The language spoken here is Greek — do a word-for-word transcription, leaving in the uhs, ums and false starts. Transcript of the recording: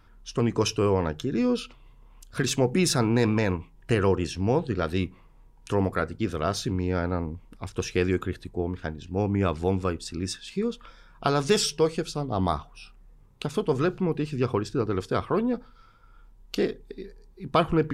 στον εικοστό αιώνα κυρίως, χρησιμοποίησαν ναι μεν τερορισμό, δηλαδή τρομοκρατική δράση, μία, έναν αυτοσχέδιο εκρηκτικό μηχανισμό, μία βόμβα υψηλής ισχύως, αλλά δεν στόχευσαν αμάχους. Και αυτό το βλέπουμε ότι έχει διαχωριστεί τα τελευταία χρόνια και υπάρχουν